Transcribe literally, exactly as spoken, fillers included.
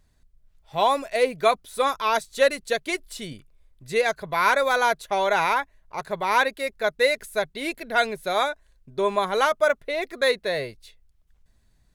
हम एहि गपसँ आश्चर्यचकित छी जे अखबारवला छौंड़ा अखबारकेँ कतेक सटीक ढंगसँ दोमहला पर फेक दैत अछि।